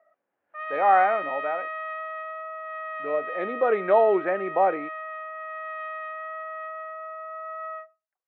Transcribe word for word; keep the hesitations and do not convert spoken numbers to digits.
They are, I don't know about it. So if anybody knows anybody